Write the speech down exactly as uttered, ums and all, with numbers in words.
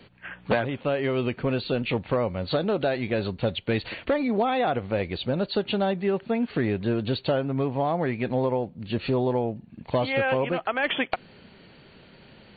That he thought you were the quintessential pro, man. So I no doubt you guys will touch base. Frankie, why out of Vegas, man? That's such an ideal thing for you. Do just time to move on? Were you getting a little? Did you feel a little claustrophobic? Yeah, you know, I'm actually.